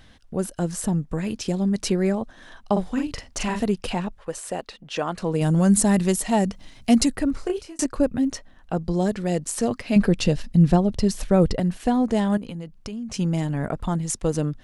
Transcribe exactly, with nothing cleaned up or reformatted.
was of some bright yellow material. A white taffety cap was set jauntily on one side of his head, and to complete his equipment, a blood-red silk handkerchief enveloped his throat and fell down in a dainty manner upon his bosom.